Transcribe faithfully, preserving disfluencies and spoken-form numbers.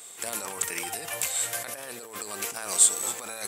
இதான் அந்த ரோடு தெரியுது. கட்டாயம் இந்த ரோட்டுக்கு வந்து பாருங்க சூப்பராக